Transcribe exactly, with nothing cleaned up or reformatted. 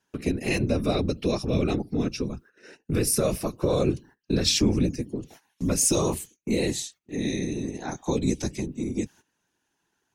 כן, אין דבר בטוח בעולם כמו התשובה. וסוף הכל, לשוב לתיקון. בסוף יש, אה, הכל יתקן.